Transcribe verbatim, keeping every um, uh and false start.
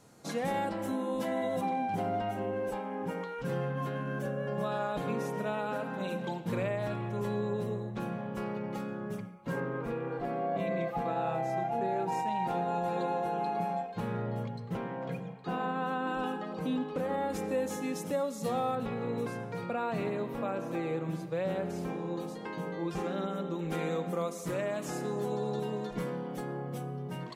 Projeto o abstrato em concreto e me faço teu Senhor. Ah, empresta esses teus olhos pra eu fazer uns versos usando o meu processo.